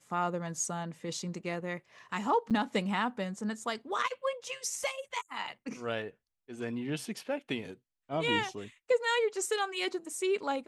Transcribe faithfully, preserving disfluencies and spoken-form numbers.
father and son fishing together. I hope nothing happens. And it's like, why would you say that? Right. Because then you're just expecting it, obviously. Because yeah, now you're just sitting on the edge of the seat like,